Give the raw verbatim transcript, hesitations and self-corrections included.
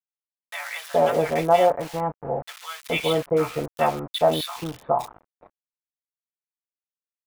There is another example implementation from seventy-two soft.